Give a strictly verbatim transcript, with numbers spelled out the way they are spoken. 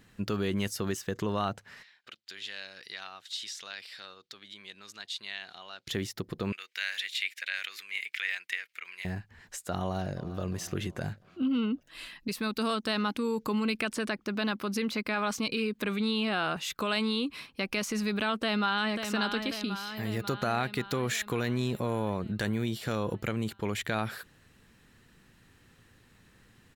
tobě něco vysvětlovat, protože já v číslech to vidím jednoznačně, ale převíst to potom do té řeči, které rozumí i klient, je pro mě stále velmi složité. Mm-hmm. Když jsme u toho tématu komunikace, tak tebe na podzim čeká vlastně i první školení. Jaké jsi vybral téma, jak téma, se na to těšíš? Téma, je, je to tak, téma, je to školení téma. O daňových opravných položkách.